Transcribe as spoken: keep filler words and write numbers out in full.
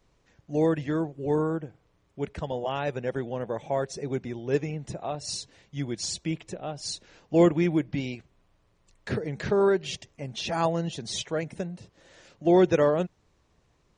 Lord, your word would come alive in every one of our hearts. It would be living to us. You would speak to us. Lord, we would be encouraged and challenged and strengthened. Lord, that our